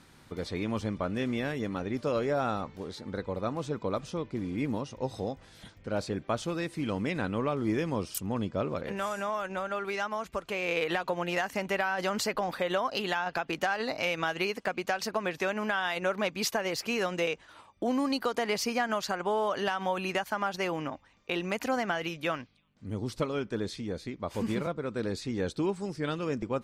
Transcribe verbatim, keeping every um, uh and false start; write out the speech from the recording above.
Porque seguimos en pandemia y en Madrid todavía pues recordamos el colapso que vivimos, ojo, tras el paso de Filomena, no lo olvidemos, Mónica Álvarez. No, no, no lo olvidamos porque la comunidad entera, John, se congeló y la capital, eh, Madrid, capital, se convirtió en una enorme pista de esquí donde un único telesilla nos salvó la movilidad a más de uno, el Metro de Madrid, John. Me gusta lo del telesilla, sí, bajo tierra, pero telesilla. Estuvo funcionando veinticuatro